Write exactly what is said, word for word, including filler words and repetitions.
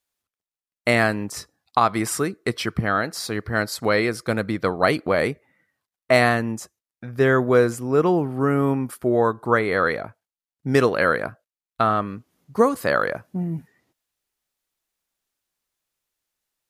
And obviously, it's your parents, so your parents' way is going to be the right way. And there was little room for gray area, middle area, um, growth area. Mm.